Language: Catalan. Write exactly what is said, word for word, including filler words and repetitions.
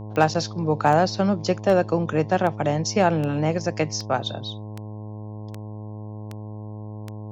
places convocades són objecte de concreta referència en l'annex d'aquestes bases.